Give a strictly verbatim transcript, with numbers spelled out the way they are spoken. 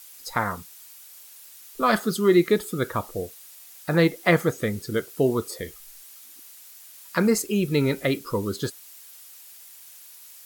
town. Life was really good for the couple, and they had everything to look forward to. And this evening in April was just